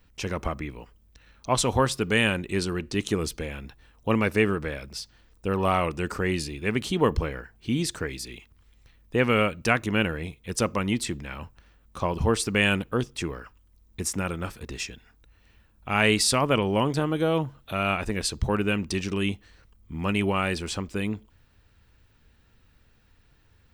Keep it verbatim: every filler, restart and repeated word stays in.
check out Pop Evil. Also, Horse the Band is a ridiculous band. One of my favorite bands. They're loud. They're crazy. They have a keyboard player. He's crazy. They have a documentary. It's up on YouTube now called Horse the Band Earth Tour. It's Not Enough Edition. I saw that a long time ago. Uh, I think I supported them digitally, money-wise or something.